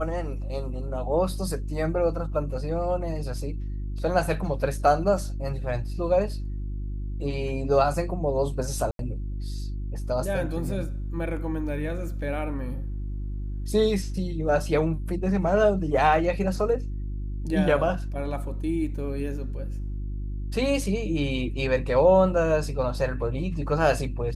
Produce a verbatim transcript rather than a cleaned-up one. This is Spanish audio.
ponen en, en agosto, septiembre, otras plantaciones, así. Suelen hacer como tres tandas en diferentes lugares y lo hacen como dos veces al año. Pues, está bastante Ya, entonces bien. ¿Me recomendarías esperarme? Sí, sí, hacia un fin de semana donde ya haya girasoles Ya, y ya vas. para la fotito y eso, pues. Sí, sí, y, y ver qué ondas y conocer el pueblito y cosas así, pues.